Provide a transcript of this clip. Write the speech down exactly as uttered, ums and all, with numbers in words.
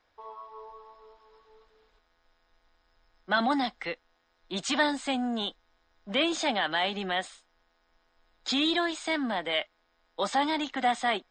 まもなく一番線に電車が参ります。黄色い線までお下がりください。